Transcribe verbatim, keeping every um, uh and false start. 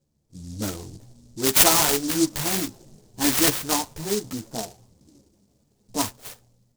No. Reply, you pay, as if not paid before. But